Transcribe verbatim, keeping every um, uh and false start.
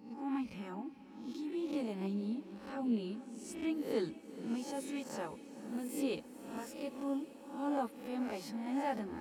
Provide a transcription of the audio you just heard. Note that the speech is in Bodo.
मायथाइयाव गिबि गेलेनायनि थावनि स्प्रिंफील्ड, मैसाचुसेट्सआव मोनसे बास्केटबल हल अफ फेम गायसननाय जादोंमोन।